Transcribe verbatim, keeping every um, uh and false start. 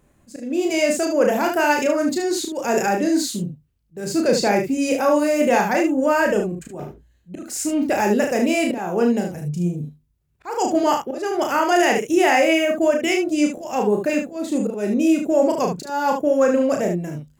musulmi ne, saboda haka yawancinsu al'adunsu da suka shafi aure da haihuwa da mutuwa duk sun ta'allaƙa ne da wannan addini. Haka kuma wajen mu'amala da iyaye ko dangi ko abokai ko shugabanni ko maƙwabta ko wani waɗannan